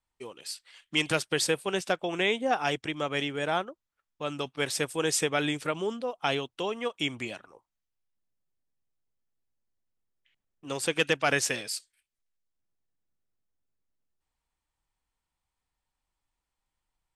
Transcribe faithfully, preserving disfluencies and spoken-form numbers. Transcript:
Mientras Perséfone está con ella, hay primavera y verano. Cuando Perséfone se va al inframundo, hay otoño e invierno. No sé qué te parece eso.